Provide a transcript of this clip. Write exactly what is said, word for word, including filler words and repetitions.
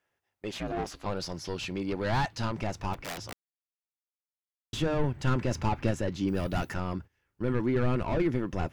Make sure to also find us on social media. We're at Tomcast Podcast. Show, Tomcast Podcast at gmail dot com. Remember, we are on all your favorite platforms.